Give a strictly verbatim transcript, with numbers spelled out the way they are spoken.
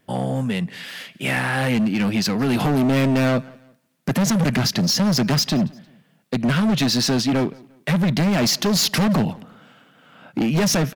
home, and yeah, and you know, he's a really holy man now. But that's not what Augustine says. Augustine acknowledges, he says, you know, every day I still struggle. Yes, I've